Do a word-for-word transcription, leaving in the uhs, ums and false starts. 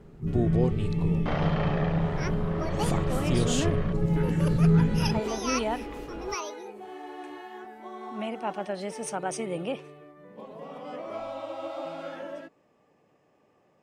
bubónico, faccioso. I love you यार। मेरे पापा तुझे से शाबाशी देंगे।